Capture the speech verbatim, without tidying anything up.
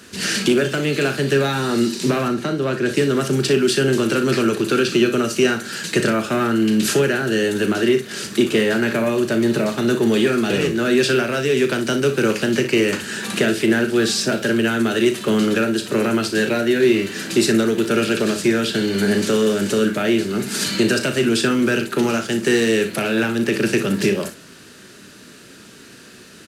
Y ver también que la gente va, va avanzando, va creciendo. Me hace mucha ilusión encontrarme con locutores que yo conocía que trabajaban fuera de, de Madrid y que han acabado también trabajando como yo en Madrid, ¿no? Ellos en la radio, yo cantando, pero gente que, que al final pues ha terminado en Madrid con grandes programas de radio y, y siendo locutores reconocidos en, en, todo, en todo el país, ¿no? Y entonces te hace ilusión ver cómo la gente paralelamente crece contigo.